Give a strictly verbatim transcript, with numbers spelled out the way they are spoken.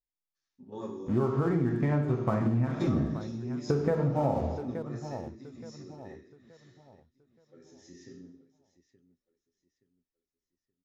You're hurting your chance of finding happiness, says Kevin Hall. Parece difícil, me parece